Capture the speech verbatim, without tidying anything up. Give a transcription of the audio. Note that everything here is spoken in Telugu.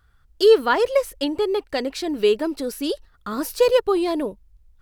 ఈ వైర్లెస్ ఇంటర్నెట్ కనెక్షన్ వేగం చూసి ఆశ్చర్యపోయాను.